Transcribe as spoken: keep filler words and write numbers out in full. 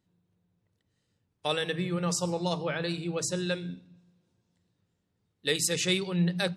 قال نبينا صلى الله عليه وسلم: ليس شيء